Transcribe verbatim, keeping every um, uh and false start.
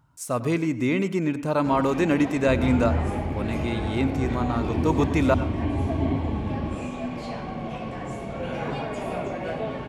ಸಭೆಲಿ ದೇಣಿಗೆ ನಿರ್ಧಾರ ಮಾಡೋದೇ ನಡೀತಿದೆ ಆಗ್ಲಿಂದ. ಕೊನೆಗೆ ಏನ್ ತೀರ್ಮಾನ ಆಗುತ್ತೋ ಗೊತ್ತಿಲ್ಲ.